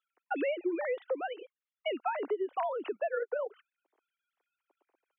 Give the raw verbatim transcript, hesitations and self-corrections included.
A man who marries for money and finds it has fallen to better filth.